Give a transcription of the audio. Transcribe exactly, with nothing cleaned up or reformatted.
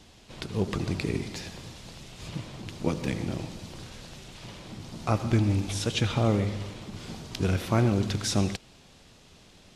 to open the gate. What they know. I've been in such a hurry that I finally took some time